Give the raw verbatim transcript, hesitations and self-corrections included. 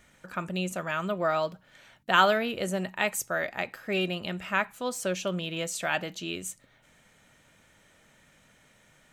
companies around the world, Valerie is an expert at creating impactful social media strategies.